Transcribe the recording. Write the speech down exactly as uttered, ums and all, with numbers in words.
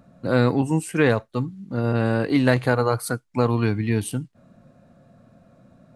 Ee, uzun süre yaptım. Ee, illa ki arada aksaklıklar oluyor biliyorsun.